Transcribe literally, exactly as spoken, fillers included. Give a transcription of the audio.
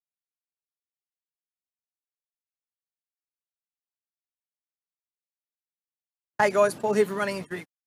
Hey guys, Paul here for Running Injury.